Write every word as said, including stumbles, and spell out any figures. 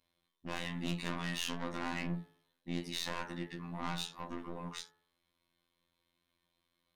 Nei in wike mei sonnedraaien wie het die saterdeitemoarns alderlûngst.